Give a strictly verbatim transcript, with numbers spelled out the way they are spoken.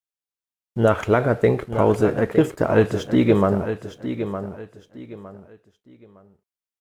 Nach langer Denkpause ergriff der alte Stegemann